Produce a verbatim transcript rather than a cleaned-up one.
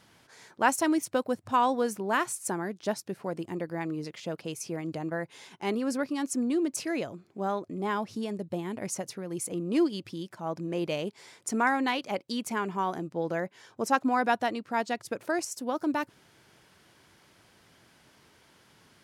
Last time we spoke with Paul was last summer, just before the Underground Music Showcase here in Denver, and he was working on some new material. Well, now he and the band are set to release a new E P called Mayday tomorrow night at E-Town Hall in Boulder. We'll talk more about that new project, but first, welcome back.